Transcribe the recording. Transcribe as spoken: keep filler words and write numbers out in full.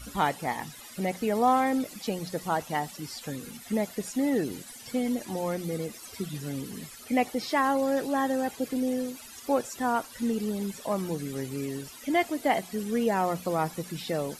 podcast. Connect the alarm, change the podcast you stream. Connect the snooze, ten more minutes to dream. Connect the shower, lather up with the news, sports talk, comedians, or movie reviews. Connect with that three-hour philosophy show,